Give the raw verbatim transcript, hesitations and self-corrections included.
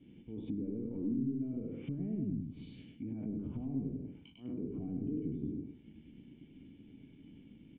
close together, or even uh, friends you have in common aren't the prime predictors.